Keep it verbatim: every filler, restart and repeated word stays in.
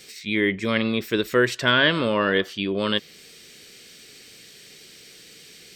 If you're joining me for the first time, or if you want to